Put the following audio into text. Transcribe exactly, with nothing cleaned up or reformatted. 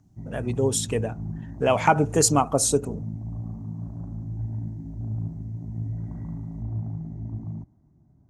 أبيدوس كده، لو حابب تسمع قصته.